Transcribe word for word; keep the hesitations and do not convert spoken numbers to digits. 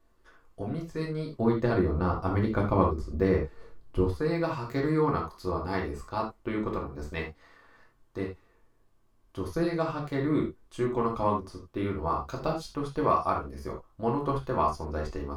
お店に置いてあるようなアメリカ革靴で女性が履けるような靴はないですかということなんですね。で、女性が履ける中古の革靴っていうのは形としてはあるんですよ。物としては存在しています。